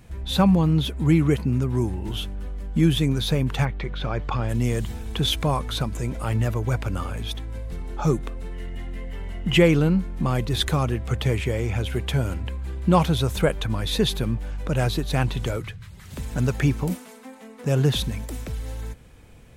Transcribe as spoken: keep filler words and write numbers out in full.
Someone's rewritten the rules, using the same tactics I pioneered to spark something I never weaponized: hope. Jalen, my discarded protégé, has returned, not as a threat to my system, but as its antidote. And the people? They're listening.